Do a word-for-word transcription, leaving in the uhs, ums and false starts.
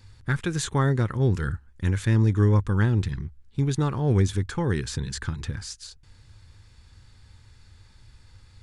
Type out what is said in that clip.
After the squire got older, and a family grew up around him, he was not always victorious in his contests.